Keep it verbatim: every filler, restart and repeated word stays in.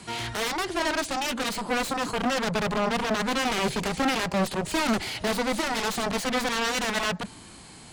Además de celebrar este miércoles y jueves una jornada para promover la madera en la edificación y la construcción. La Asociación de los Empresarios de la Madera de la